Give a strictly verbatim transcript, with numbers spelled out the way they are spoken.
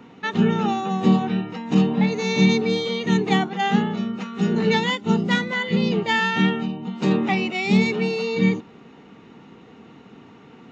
Ay de mí, ¿dónde habrá? ¿Dónde habrá cosa más linda? Ay de mí.